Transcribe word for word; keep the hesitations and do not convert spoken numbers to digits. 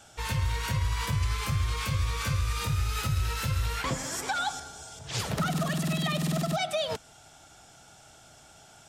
Stop! I'm going to be late for the wedding!